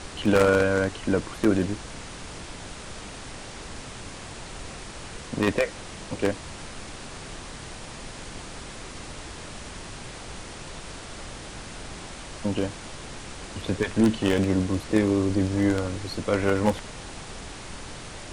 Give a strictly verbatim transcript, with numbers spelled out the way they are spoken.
qui l'a qui l'a poussé au début. Des techs. Ok. Ok. C'est peut-être lui qui a dû le booster au début, euh, je sais pas, je, je m'en souviens.